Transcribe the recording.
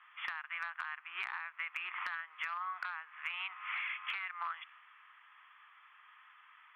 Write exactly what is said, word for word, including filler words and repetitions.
شرقی و غربی، اردبیل، زنجان، قزوین، کرمانشاه